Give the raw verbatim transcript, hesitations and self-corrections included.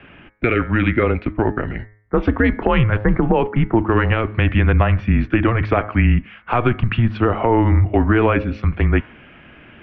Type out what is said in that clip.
that I really got into programming. That's a great point. I think a lot of people growing up maybe in the nineties, they don't exactly have a computer at home or realize it's something they